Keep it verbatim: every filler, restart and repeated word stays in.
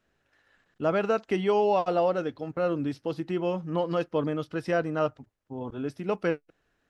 La verdad que yo a la hora de comprar un dispositivo, no, no es por menospreciar ni nada por, por el estilo, pero